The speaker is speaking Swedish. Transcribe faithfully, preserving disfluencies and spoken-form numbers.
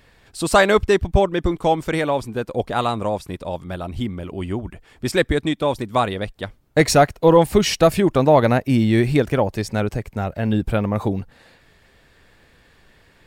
Så signa upp dig på podme punkt com för hela avsnittet och alla andra avsnitt av Mellan himmel och jord. Vi släpper ju ett nytt avsnitt varje vecka. Exakt, och de första fjorton dagarna är ju helt gratis när du tecknar en ny prenumeration.